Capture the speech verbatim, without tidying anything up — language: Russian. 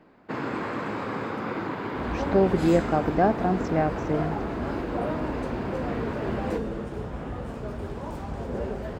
Что, где, когда трансляции.